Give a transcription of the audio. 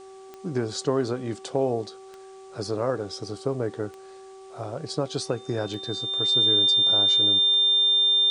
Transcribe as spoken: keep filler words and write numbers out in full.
the stories that you've told as an artist, as a filmmaker, uh, it's not just like the adjectives of perseverance and passion and